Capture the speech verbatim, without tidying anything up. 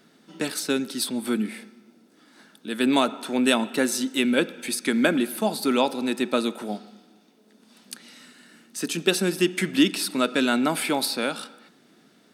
personnes qui sont venues. L'événement a tourné en quasi-émeute, puisque même les forces de l'ordre n'étaient pas au courant. C'est une personnalité publique, ce qu'on appelle un influenceur,